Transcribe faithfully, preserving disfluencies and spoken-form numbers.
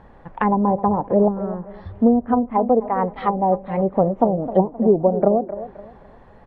อนามัยตลอดเวลาเมื่อเข้าใช้บริการภายในสถานีขนส่งและอยู่บนรถ